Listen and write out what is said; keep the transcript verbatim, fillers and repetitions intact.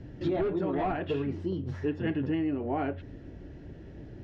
It's yeah, good we to don't watch. Have the receipts. It's entertaining to watch.